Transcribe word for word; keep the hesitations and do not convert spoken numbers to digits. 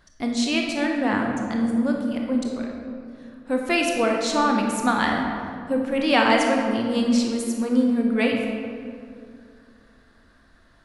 and she had turned round and was looking at Winterbourne. Her face wore a charming smile. Her pretty eyes were gleaming. She was swinging her great